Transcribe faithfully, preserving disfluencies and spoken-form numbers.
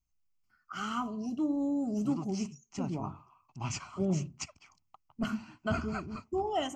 아, 우도, 우도 우도 거기 진짜 진짜 좋아. 좋아. 맞아. 어, 진짜 좋아. 나, 나 그 우도에서